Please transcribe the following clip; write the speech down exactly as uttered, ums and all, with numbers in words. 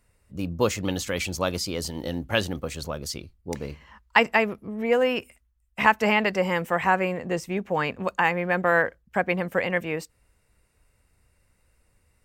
the Bush administration's legacy is and, and President Bush's legacy will be? I, I really have to hand it to him for having this viewpoint. I remember prepping him for interviews.